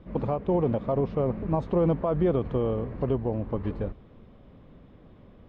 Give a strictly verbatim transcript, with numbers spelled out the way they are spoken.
Подготовлены, хороший настрой на победу, то по-любому победят.